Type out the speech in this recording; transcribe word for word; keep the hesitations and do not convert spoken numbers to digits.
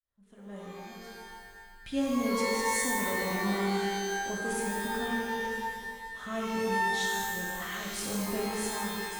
For a moment, Pierre noticed several young men of the same kind, hiding in the shadow of the house on both sides.